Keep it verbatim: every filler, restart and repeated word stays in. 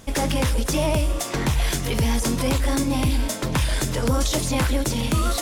Таких ведей привязан ты ко мне, ты лучше всех людей.